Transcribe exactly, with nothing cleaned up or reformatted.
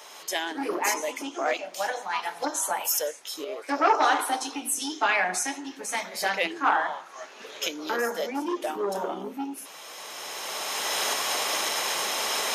Done through as like we take a look at what a lineup looks like. So cute. The robots that you can see by our seventy percent done okay. car can use are really cool moving